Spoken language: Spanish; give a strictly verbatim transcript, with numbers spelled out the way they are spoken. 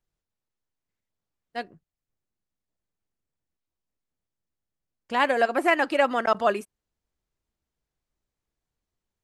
No, claro, lo que pasa es que no quiero monopolizar.